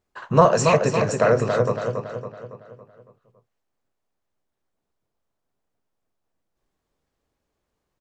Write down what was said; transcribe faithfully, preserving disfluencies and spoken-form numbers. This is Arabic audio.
ناقص حته الاستعداد للخطر.